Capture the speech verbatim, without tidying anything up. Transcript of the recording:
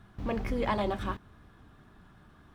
มันคืออะไรนะคะ